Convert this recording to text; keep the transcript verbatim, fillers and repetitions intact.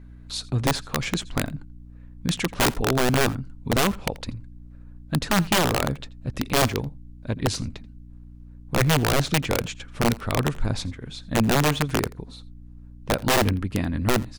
of this cautious plan, Mister Claypole went on, without halting, until he arrived at the Angel at Islington, where he wisely judged from the crowd of passengers and numbers of vehicles that London began in earnest.